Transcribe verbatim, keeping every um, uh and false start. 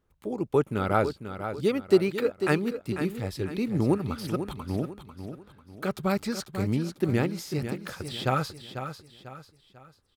پوٗرٕ پٲٹھۍ ناراض ییٚمہ طریقہٕ امہ طبی فیسلٹی میون مسلہٕ پکنوو۔ کتھ باتھِ ہنٛز کٔمی تہٕ میانہ صحتٕکۍ خدشات۔